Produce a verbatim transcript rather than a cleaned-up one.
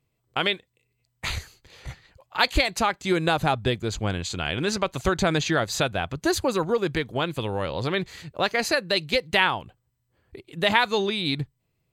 I mean, I can't talk to you enough how big this win is tonight. And this is about the third time this year I've said that. But this was a really big win for the Royals. I mean, like I said, they get down. They have the lead